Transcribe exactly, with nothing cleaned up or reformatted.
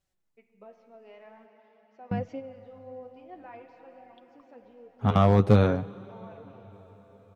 बस वगैरह सब ऐसे जो होती है ना लाइट्स वगैरह उनसे सजी होती है। हाँ वो तो है। और